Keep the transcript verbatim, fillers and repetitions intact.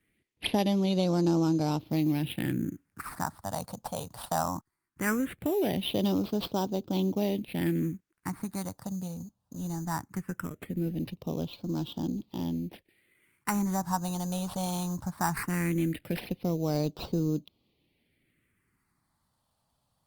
suddenly they were no longer offering Russian stuff that I could take. So there was Polish, and it was a Slavic language, and I figured it couldn't be, you know, that difficult to move into Polish from Russian. And I ended up having an amazing professor named Christopher Wirtz who